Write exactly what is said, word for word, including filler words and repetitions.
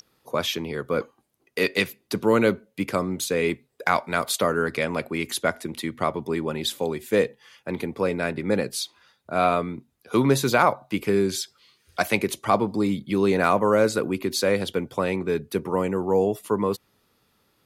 question here, but if De Bruyne becomes a out and out starter again, like we expect him to probably when he's fully fit and can play ninety minutes, um, who misses out? Because I think it's probably Julian Alvarez that we could say has been playing the De Bruyne role for most.